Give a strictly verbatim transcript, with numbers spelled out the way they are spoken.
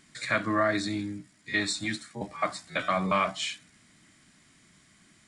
Carburizing is used for parts that are large.